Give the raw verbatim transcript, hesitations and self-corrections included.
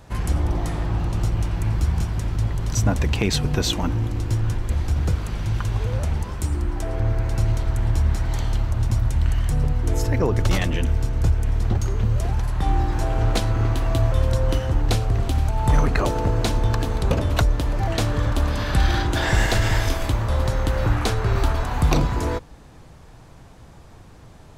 It's not the case with this one. Let's take a look at the engine. There we go.